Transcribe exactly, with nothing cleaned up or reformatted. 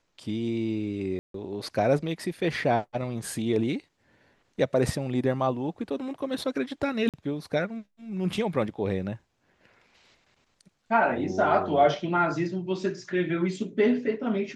que os caras meio que se fecharam em si ali e apareceu um líder maluco e todo mundo começou a acreditar nele, porque os caras não, não tinham pra onde correr, né? Cara, exato. Eu O... acho que o nazismo você descreveu isso perfeitamente